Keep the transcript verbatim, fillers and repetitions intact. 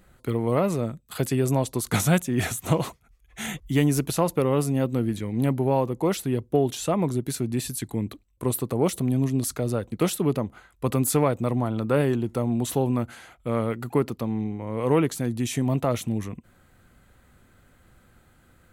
первого раза, хотя я знал, что сказать, и я знал... Я не записал с первого раза ни одно видео. У меня бывало такое, что я полчаса мог записывать десять секунд. Просто того, что мне нужно сказать. Не то, чтобы там потанцевать нормально, да, или там условно э, какой-то там ролик снять, где еще и монтаж нужен.